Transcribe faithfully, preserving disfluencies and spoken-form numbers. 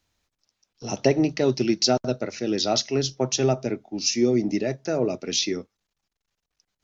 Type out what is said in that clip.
La tècnica utilitzada per fer les ascles pot ser la percussió indirecta o la pressió.